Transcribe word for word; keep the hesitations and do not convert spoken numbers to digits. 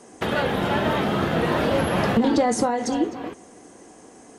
Jaiswal जी।